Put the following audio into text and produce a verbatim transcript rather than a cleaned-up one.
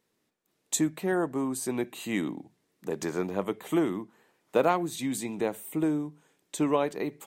Two caribous in a queue. They didn't have a clue that I was using their flu to write a